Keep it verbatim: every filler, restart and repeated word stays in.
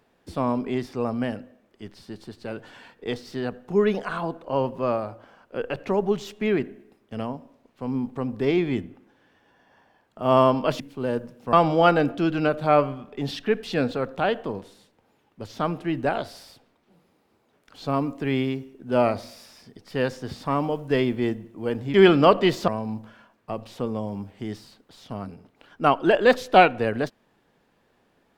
Psalm is lament. It's, it's, it's, a, it's a pouring out of uh, a, a troubled spirit, you know, from, from David. Um, as he fled from Psalm one and two do not have inscriptions or titles, but Psalm three does. Psalm three does. It says the Psalm of David when he will notice from Absalom, his son. Now, let, let's start there. Let's